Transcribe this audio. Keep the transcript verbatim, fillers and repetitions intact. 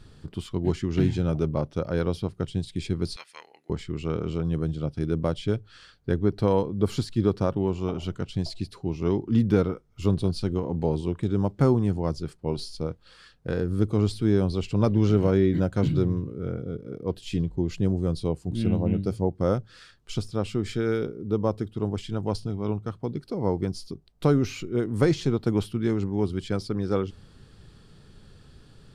Tusk ogłosił, że idzie na debatę, a Jarosław Kaczyński się wycofał, ogłosił, że, że nie będzie na tej debacie. Jakby to do wszystkich dotarło, że, że Kaczyński tchórzył. Lider rządzącego obozu, kiedy ma pełnię władzy w Polsce, wykorzystuje ją zresztą, nadużywa jej na każdym odcinku, już nie mówiąc o funkcjonowaniu mm-hmm. T V P, przestraszył się debaty, którą właściwie na własnych warunkach podyktował, więc to, to już wejście do tego studia już było zwycięstwem niezależnie.